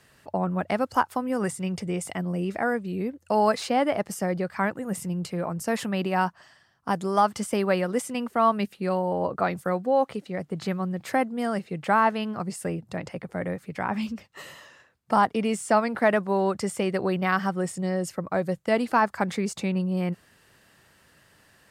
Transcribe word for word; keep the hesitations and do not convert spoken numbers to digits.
on whatever platform you're listening to this and leave a review, or share the episode you're currently listening to on social media. I'd love to see where you're listening from. If you're going for a walk, if you're at the gym on the treadmill, if you're driving. Obviously, don't take a photo if you're driving. But it is so incredible to see that we now have listeners from over thirty-five countries tuning in.